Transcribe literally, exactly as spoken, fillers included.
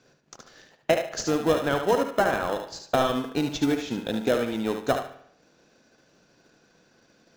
Excellent work. Now, what about um, intuition and going in your gut?